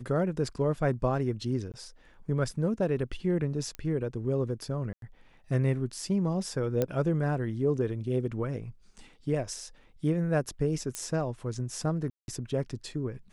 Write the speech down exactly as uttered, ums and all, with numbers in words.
regard of this glorified body of Jesus, we must note that it appeared and disappeared at the will of its owner, and it would seem also that other matter yielded and gave it way. Yes, even that space itself was in some degree subjected to it,